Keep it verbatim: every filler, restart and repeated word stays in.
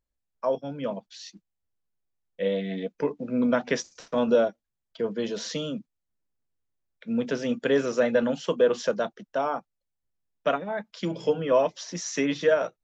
ao home office. É, por, na questão da, que eu vejo assim, que muitas empresas ainda não souberam se adaptar para que o home office seja